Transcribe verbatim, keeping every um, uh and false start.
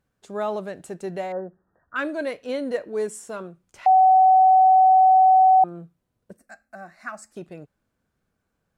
It's relevant to today. I'm going to end it with some um, uh, housekeeping.